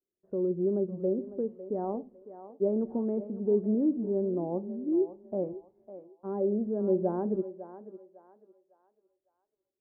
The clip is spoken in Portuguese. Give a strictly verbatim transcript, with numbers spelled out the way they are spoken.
astrologia, mas bem superficial. E aí no começo de dois mil e dezenove, é, a Isa Mesadri